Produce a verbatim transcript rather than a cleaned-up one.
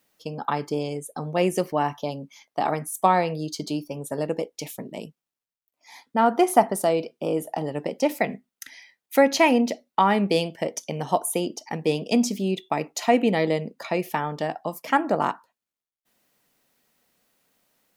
ideas and ways of working that are inspiring you to do things a little bit differently. Now, this episode is a little bit different. For a change, I'm being put in the hot seat and being interviewed by Toby Nolan, co-founder of Candle App.